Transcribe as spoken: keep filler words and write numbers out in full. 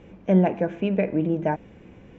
and like your feedback really does